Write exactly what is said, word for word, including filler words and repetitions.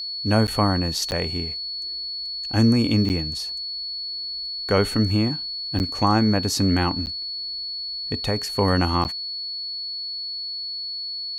No foreigners stay here. Only Indians. Go from here and climb Medicine Mountain. It takes four and a half.